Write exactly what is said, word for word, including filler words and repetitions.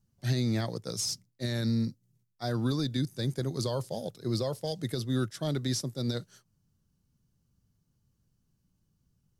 hanging out with us. And I really do think that it was our fault. It was our fault because we were trying to be something that